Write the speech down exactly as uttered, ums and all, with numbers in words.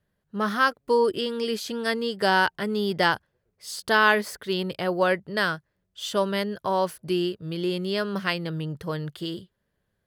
ꯃꯍꯥꯛꯄꯨ ꯏꯪ ꯂꯤꯁꯤꯡ ꯑꯅꯤꯒ ꯑꯅꯤꯗ star screen ꯑꯦꯋꯥꯔꯗꯅ showman of the millennium ꯍꯥꯢꯅ ꯃꯤꯡꯊꯣꯟꯈꯤ꯫